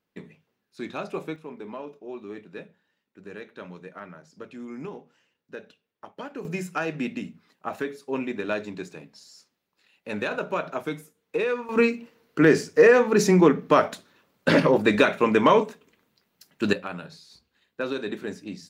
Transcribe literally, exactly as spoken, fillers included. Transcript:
anyway. So it has to affect from the mouth all the way to the to the rectum or the anus. But you will know that a part of this I B D affects only the large intestines, and the other part affects every place, every single part of the gut, from the mouth to the anus. That's where the difference is.